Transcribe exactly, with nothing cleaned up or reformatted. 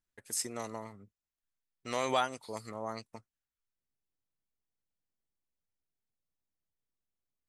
Es que si no, no, no banco, no banco.